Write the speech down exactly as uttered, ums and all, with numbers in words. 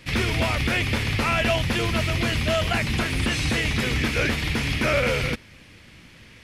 You are pink. I don't do nothing with electricity. Do you think? Yeah.